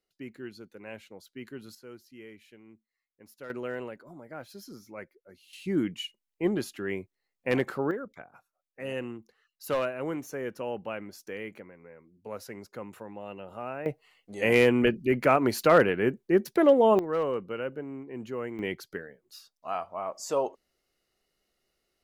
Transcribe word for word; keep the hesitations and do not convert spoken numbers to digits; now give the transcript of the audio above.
speakers at the National Speakers Association and started learning like, oh my gosh, this is like a huge industry and a career path. And so I wouldn't say it's all by mistake. I mean, man, blessings come from on a high, yeah. and it, it got me started. It, it's been a long road, but I've been enjoying the experience. Wow. Wow. So